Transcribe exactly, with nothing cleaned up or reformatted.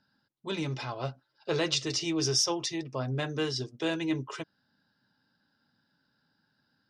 William Power alleged that he was assaulted by members of Birmingham criminal